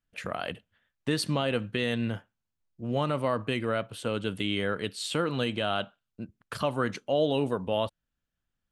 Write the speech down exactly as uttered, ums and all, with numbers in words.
tried. This might have been one of our bigger episodes of the year. It's certainly got coverage all over Boston.